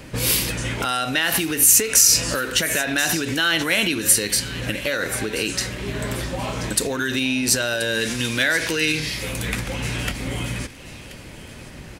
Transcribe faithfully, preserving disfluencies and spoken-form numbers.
Uh, Matthew with six, or check that, Matthew with nine, Randy with six, and Eric with eight. Let's order these uh, numerically.